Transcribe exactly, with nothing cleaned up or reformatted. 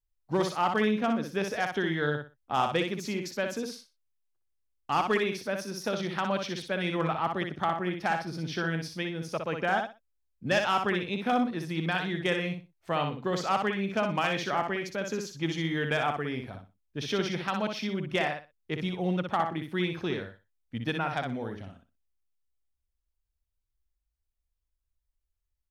Gross operating income is this after your uh, vacancy expenses. Operating expenses tells you how much you're spending in order to operate the property, taxes, insurance, maintenance, stuff like that. Net operating income is the amount you're getting from gross operating income minus your operating expenses, gives you your net operating income. This shows you how much you would get if you owned the property free and clear, if you did not have a mortgage on it.